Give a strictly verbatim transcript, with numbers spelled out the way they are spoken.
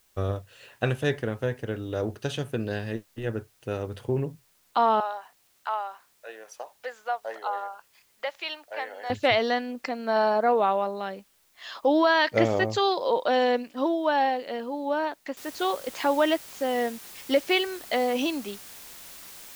آه، انا فاكر انا فاكر ال... واكتشف ان هي بت... بتخونه. آه، آه، ايوه صح. بالضبط ايوه ايوه. آه، ده فيلم ايوه كان ايوه. فعلًا كان روعة والله. هو اه قصته آمم، هو هو قصته اتحولت آمم، لفيلم آآ، هندي.